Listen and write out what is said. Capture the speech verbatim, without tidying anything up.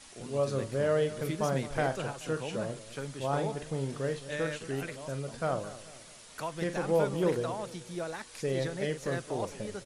It was a very confined patch of churchyard lying between Grace Church Street and the tower, capable of yielding, say, an apron full of hay.